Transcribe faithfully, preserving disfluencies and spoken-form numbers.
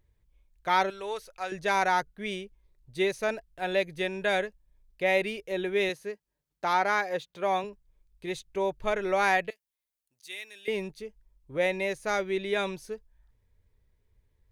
Carlos Alazraqui, जेसन Alexander, Cary Elwes, तारा strong, Christopher Lloyd, Jane Lynch, Vanessa Williams